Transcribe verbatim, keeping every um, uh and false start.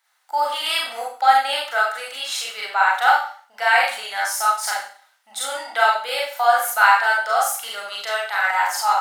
कोहीले मुप्पने प्रकृति शिविरबाट गाइड लिन सक्छन् जुन डब्बे फल्सबाट दस किलोमिटर टाढा छ।